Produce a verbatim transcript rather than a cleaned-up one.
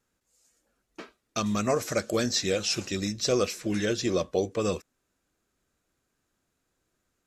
Amb menor freqüència s'utilitza les fulles i la polpa del fruit.